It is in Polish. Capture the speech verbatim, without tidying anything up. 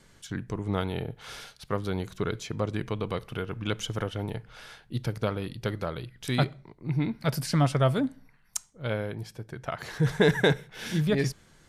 czyli porównanie, sprawdzenie, które ci się bardziej podoba, które robi lepsze wrażenie i tak dalej, i tak dalej. Czyli... A, mhm. a ty trzymasz rawy? E, niestety tak. I w jaki...